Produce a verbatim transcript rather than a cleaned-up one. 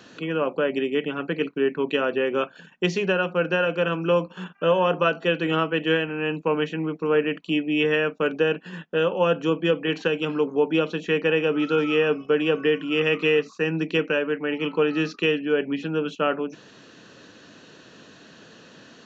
ठीक है, तो आपका एग्रीगेट यहाँ पे कैलकुलेट होके आ जाएगा। इसी तरह फर्दर अगर हम लोग और बात करें तो यहाँ पे जो है इन्फॉर्मेशन भी प्रोवाइडेड की हुई है। फर्दर और जो भी अपडेट्स आएगी हम लोग वो भी आपसे शेयर करेंगे। अभी तो ये बड़ी अपडेट ये है कि सिंध के प्राइवेट मेडिकल कॉलेजेस के जो एडमिशन अब स्टार्ट हो